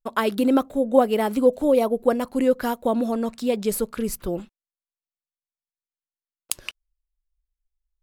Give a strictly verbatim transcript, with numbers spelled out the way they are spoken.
aingĩ nĩ makũngũagĩra thigũkũ ya gũkua na kũriũka kwa mũhonokia Jesu Kristo.